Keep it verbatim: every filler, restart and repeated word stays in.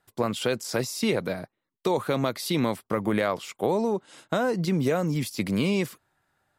в планшет соседа. Тоха Максимов прогулял школу, а Демьян Евстигнеев